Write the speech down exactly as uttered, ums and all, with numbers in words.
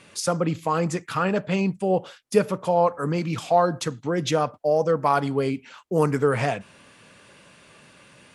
somebody finds it kind of painful, difficult, or maybe hard to bridge up all their body weight onto their head.